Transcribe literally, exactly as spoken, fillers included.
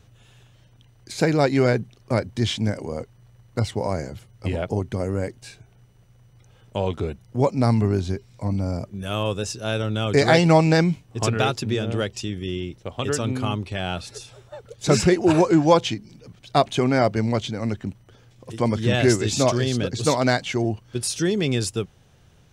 say like you had like Dish Network, that's what I have, yeah. or Direct. All good. What number is it on? Uh, no, this I don't know. Direct, it ain't on them. It's about to be on DirecTV. It's, it's on Comcast. So people who watch it up till now have been watching it on the com from a yes, computer. It's not. It's, it. it's not an actual. But streaming is the